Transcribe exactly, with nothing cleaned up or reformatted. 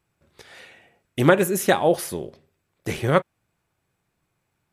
Ich meine, das ist ja auch so. Der Jörg